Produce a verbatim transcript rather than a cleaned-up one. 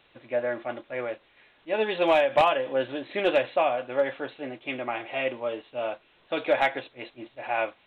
together and fun to play with. The other reason why I bought it was as soon as I saw it, the very first thing that came to my head was uh, Tokyo Hackerspace needs to have